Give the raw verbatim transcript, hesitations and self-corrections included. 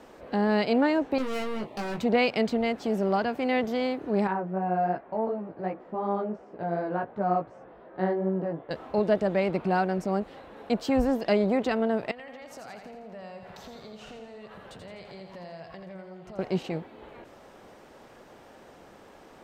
Uh, in my opinion, uh, today internet uses a lot of energy. We have uh, all like phones, uh, laptops, and uh, all database, the cloud, and so on. It uses a huge amount of energy, so I think the key issue today is the environmental issue.